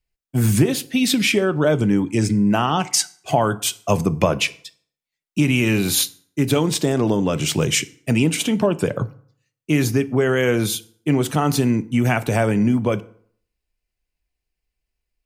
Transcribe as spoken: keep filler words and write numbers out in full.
This piece of shared revenue is not part of the budget. It is its own standalone legislation. And the interesting part there is that whereas in Wisconsin you have to have a new budget